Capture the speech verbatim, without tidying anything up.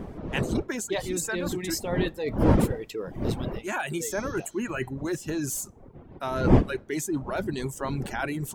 And he basically yeah, he was, it was when he started the Corn Ferry Tour. Is when they, yeah, and he they, sent out a tweet like with his uh, like basically revenue from caddying for